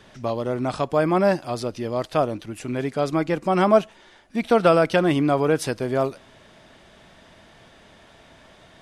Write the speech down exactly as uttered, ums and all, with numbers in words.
Բավարար նախապայման է ազատ եւ արդար ընտրությունների կազմակերպման համար Վիկտոր Դալաքյանը հիմնավորեց հետեւյալ